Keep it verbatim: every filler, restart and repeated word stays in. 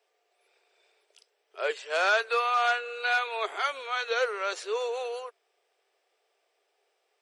أشهد أن محمدا رسول